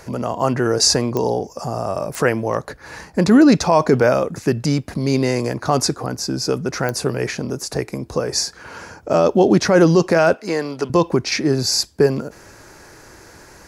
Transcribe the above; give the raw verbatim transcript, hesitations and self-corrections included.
under a single uh, framework, and to really talk about the deep meaning and consequences of the transformation that's taking place. Uh, what we try to look at in the book, which has been